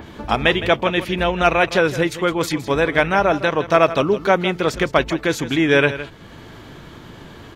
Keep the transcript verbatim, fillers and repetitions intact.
América pone fin a una racha de seis juegos sin poder ganar al derrotar a Toluca, mientras que Pachuca es sublíder.